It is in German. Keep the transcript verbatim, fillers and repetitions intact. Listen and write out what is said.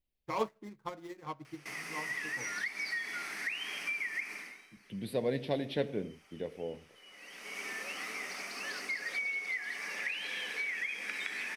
Schauspielkarriere habe ich in England begonnen. Du bist aber nicht Charlie Chaplin, wie davor.